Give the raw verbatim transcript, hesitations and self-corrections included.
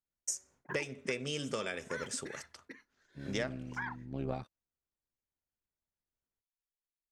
veinte mil dólares de presupuesto. ¿Ya? Muy bajo.